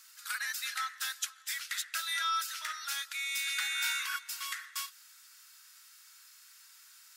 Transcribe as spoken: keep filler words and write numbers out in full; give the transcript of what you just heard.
घणे दिना ते छुट्टी पिस्टल आज बोलेगी।